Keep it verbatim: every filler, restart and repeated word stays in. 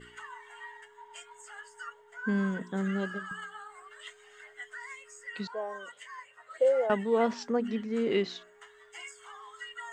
Hımm, anladım. Güzel. Şey ya, bu aslında Ghibli, eee, s